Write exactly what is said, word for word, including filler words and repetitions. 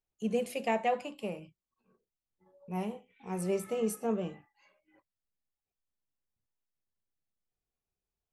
Identificar até o que quer, né? Às vezes tem isso também.